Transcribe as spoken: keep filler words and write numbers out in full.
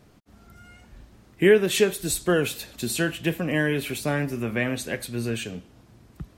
Here the ships dispersed to search different areas for signs of the vanished exposition.